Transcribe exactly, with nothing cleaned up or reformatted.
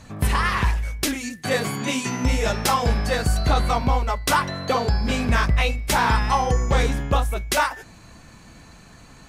Tired, please just leave me alone. Just cause I'm on a block don't mean I ain't tired. Always bust a Glock.